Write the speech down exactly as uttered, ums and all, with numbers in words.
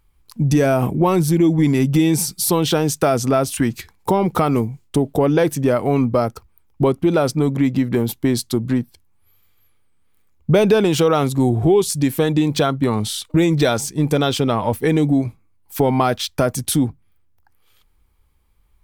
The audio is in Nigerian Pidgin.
dia one zero win against Sunshine Stars last week come Kano to collect their own back, but players no gree give them space to breathe. Bendel Insurance go host defending champions Rangers International of Enugu for match thirty-two.